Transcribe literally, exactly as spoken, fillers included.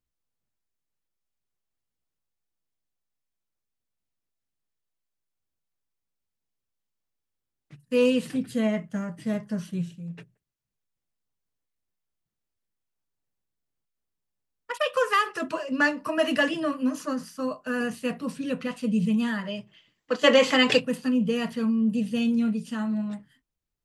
Sì, sì, certo, certo, sì, sì. Ma sai cos'altro? Poi- Ma come regalino, non so, so, eh, se a tuo figlio piace disegnare. Potrebbe essere anche questa un'idea, cioè un disegno, diciamo.